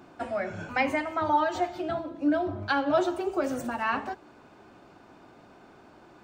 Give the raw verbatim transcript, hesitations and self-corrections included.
Amor, mas é numa loja que não, não... A loja tem coisas baratas.